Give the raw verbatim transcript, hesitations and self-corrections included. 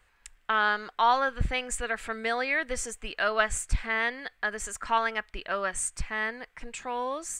Um, all of the things that are familiar, this is the O S ten. Uh, this is calling up the O S ten controls.